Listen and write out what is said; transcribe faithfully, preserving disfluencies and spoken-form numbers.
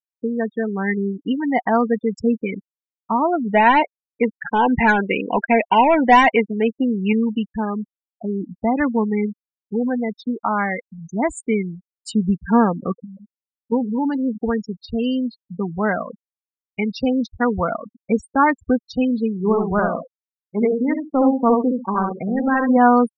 things that you're learning, even the L's that you're taking, all of that is compounding, okay? All of that is making you become a better woman, woman that you are destined to become, okay? Woman who's going to change the world and change her world. It starts with changing your world. And if you're so focused on everybody else